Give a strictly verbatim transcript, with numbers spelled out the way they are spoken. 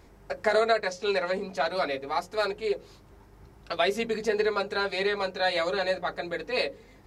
Corona టెస్టులు నిర్వహించారు అనేది. వాస్తవానికి వైసీపీకి చెందిన మంత్ర వేరే మంత్ర ఎవరు అనేది పక్కన పెడితే